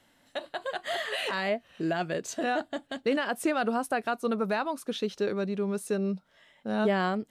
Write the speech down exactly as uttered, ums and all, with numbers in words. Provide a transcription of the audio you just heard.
I love it. Ja. Lena, erzähl mal, du hast da gerade so eine Bewerbungsgeschichte, über die du ein bisschen... Ja, ja